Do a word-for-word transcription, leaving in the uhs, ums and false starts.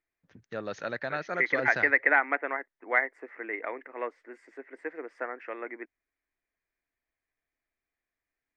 يلا اسالك، انا ماشي، اسالك كده سؤال كده سهل. كده كده عامة، واحد واحد صفر ليه، او انت خلاص لسه صفر صفر، بس انا ان شاء الله اجيب